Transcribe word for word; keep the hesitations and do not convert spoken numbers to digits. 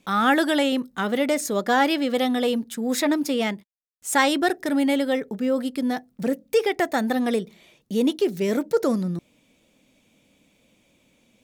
ആളുകളെയും അവരുടെ സ്വകാര്യ വിവരങ്ങളെയും ചൂഷണം ചെയ്യാൻ സൈബർ ക്രിമിനലുകൾ ഉപയോഗിക്കുന്ന വൃത്തികെട്ട തന്ത്രങ്ങളിൽ എനിക്ക് വെറുപ്പ് തോന്നുന്നു.